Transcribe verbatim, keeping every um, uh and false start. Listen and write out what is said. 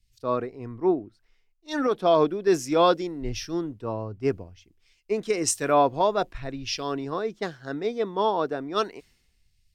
رفتار امروز این رو تا حدود زیادی نشون داده باشیم. اینکه اضطراب‌ها و پریشانی‌هایی که همه ما آدمیان